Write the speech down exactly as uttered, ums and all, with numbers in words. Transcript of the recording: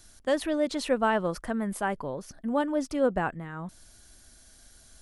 Those religious revivals come in cycles, and one was due about now.